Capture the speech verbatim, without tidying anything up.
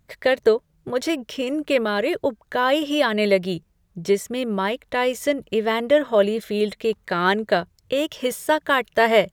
कर तो मुझे घिन के मारे उबकाई ही आने लगी जिसमें माइक टायसन इवैंडर होलीफ़ील्ड के कान का एक हिस्सा काटता है।